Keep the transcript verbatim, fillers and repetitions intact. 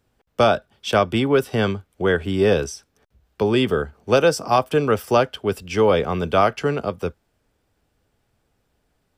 but shall be with him where he is. Believer, let us often reflect with joy on the doctrine of the